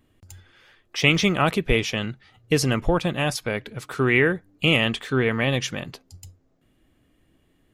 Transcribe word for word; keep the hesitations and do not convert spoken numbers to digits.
Changing occupation is an important aspect of career and career management.